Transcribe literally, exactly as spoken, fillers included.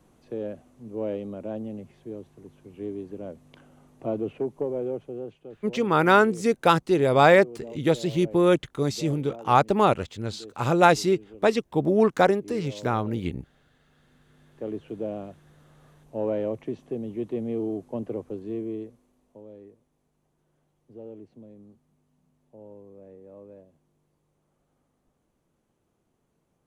Dvoje ima ranjenih, svi ostali su živi i zdravi. چھ مانان زِ کانٛہہ تہِ رٮ۪وایت یۄسہٕ ہی پٲٹھۍ کٲنٛسہِ ہُنٛد آتما رچھنس اہل آسہِ پزِ قبوٗل کرٕنۍ تہٕ ہیٚچھناونہٕ یِنۍ۔